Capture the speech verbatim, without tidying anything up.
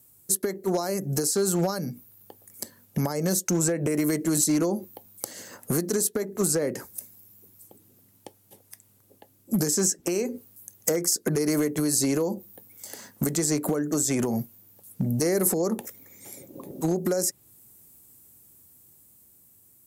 respect to y, this is one, minus two z derivative zero. With respect to z, this is a, x derivative is zero, which is equal to zero. Therefore, two plus